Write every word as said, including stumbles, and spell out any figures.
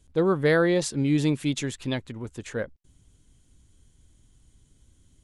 There were various amusing features connected with the trip.